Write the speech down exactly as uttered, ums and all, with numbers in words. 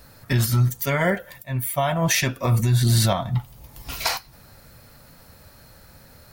It is the third and final ship of this design.